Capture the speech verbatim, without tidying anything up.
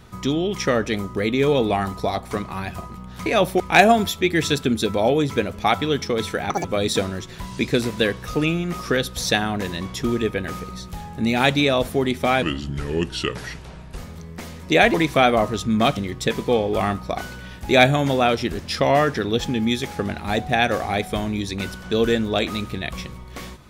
dual charging radio alarm clock from iHome. The L four iHome speaker systems have always been a popular choice for Apple device owners because of their clean, crisp sound and intuitive interface. And the I D L forty-five is no exception. The I D L forty-five offers much in your typical alarm clock. The iHome allows you to charge or listen to music from an iPad or iPhone using its built-in Lightning connection.